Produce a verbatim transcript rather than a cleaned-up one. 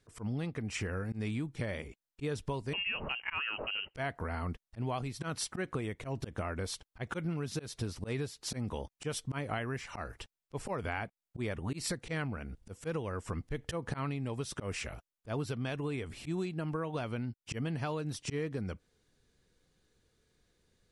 from Lincolnshire in the U K. He has both a background, and while he's not strictly a Celtic artist, I couldn't resist his latest single, Just My Irish Heart. Before that, we had Lisa Cameron, the fiddler from Pictou County, Nova Scotia. That was a medley of Huey number eleven, Jim and Helen's Jig, and the